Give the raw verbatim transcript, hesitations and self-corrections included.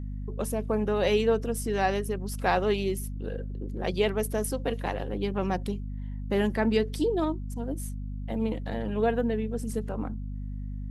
O sea, cuando he ido a otras ciudades he buscado y es- eh, la hierba está súper cara, la hierba mate. Pero en cambio aquí no, ¿sabes? En mi- en el lugar donde vivo sí se toma.